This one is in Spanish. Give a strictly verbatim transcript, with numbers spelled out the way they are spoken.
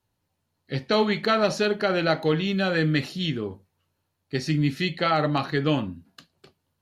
Está ubicada cerca de la colina de Megido, que significa Armagedón.